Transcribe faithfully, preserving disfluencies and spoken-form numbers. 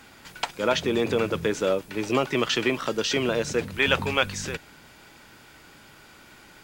גלשתי לאינטרנט דפי זהב, והזמנתי מחשבים חדשים לעסק בלי לקום מהכיסא.